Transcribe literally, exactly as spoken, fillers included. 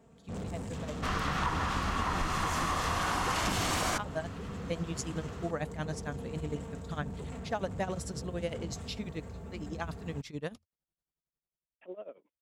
Then New Zealand or Afghanistan for any length of time. Charlotte Ballister's lawyer is Tudor Clee. Afternoon, Tudor. Hello.